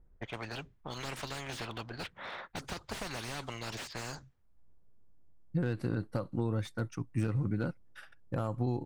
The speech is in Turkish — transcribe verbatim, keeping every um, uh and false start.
çekebilirim. Onlar falan güzel olabilir. Ha, tatlı şeyler ya bunlar işte. Evet evet, tatlı uğraşlar çok güzel hobiler. Ya bu